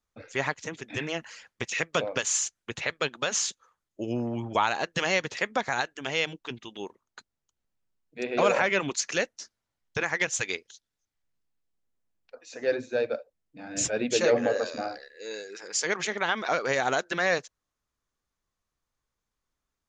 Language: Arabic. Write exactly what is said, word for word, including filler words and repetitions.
في حاجتين في الدنيا بتحبك اه. بس بتحبك بس و- وعلى قد ما هي بتحبك على قد ما هي ممكن تضر. ايه هي اول حاجه بقى؟ الموتوسيكلات، تاني حاجه السجاير. السجاير ازاي بقى؟ يعني الس- غريبة، مش دي أول مرة أسمعها. السجاير بشكل عام، آه، هي على قد ما هي